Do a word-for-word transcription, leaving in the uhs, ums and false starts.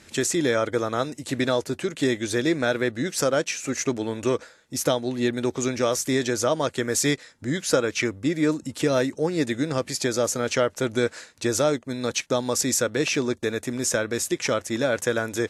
Gerekçesiyle yargılanan iki bin altı Türkiye güzeli Merve Büyüksaraç suçlu bulundu. İstanbul yirmi dokuzuncu Asliye Ceza Mahkemesi Büyüksaraç'ı bir yıl iki ay on yedi gün hapis cezasına çarptırdı. Ceza hükmünün açıklanması ise beş yıllık denetimli serbestlik şartıyla ertelendi.